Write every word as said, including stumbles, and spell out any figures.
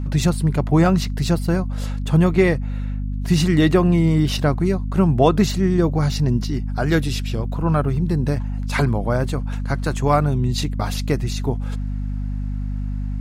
드셨습니까? 보양식 드셨어요? 저녁에 드실 예정이시라고요? 그럼 뭐 드시려고 하시는지 알려주십시오. 코로나로 힘든데 잘 먹어야죠. 각자 좋아하는 음식 맛있게 드시고